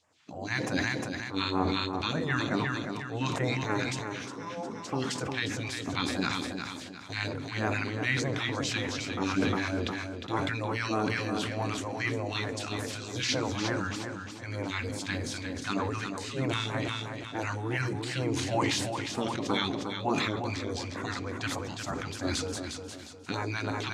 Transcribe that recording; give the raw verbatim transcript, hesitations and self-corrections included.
Atlanta, Atlanta. Uh, you're looking at folks to patients coming out. And we had an amazing conversation about it. And Doctor Noel is one of the leading lights of physician leaders in the United States. And he's got a really keen eye and a really keen voice to talk about what happens in these incredibly difficult circumstances. And then